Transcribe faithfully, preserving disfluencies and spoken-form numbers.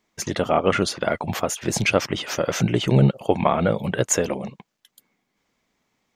Das literarisches Werk umfasst wissenschaftliche Veröffentlichungen, Romane und Erzählungen.